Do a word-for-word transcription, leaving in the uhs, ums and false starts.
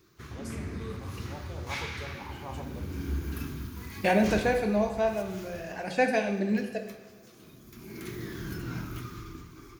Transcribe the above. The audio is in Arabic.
يعني انت شايف ان هو فعلا، انا شايف يعني من ان انت